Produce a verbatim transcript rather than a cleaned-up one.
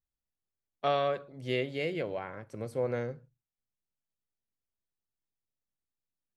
呃，也也有啊，怎么说呢？